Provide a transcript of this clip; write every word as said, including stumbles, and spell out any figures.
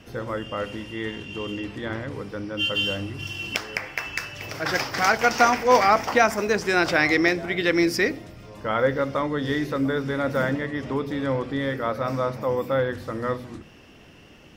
से हमारी पार्टी की जो नीतियां हैं वो जन जन तक जाएंगी। अच्छा, कार्यकर्ताओं को आप क्या संदेश देना चाहेंगे मैनपुरी की ज़मीन से? कार्यकर्ताओं को यही संदेश देना चाहेंगे कि दो चीज़ें होती हैं, एक आसान रास्ता होता है, एक संघर्ष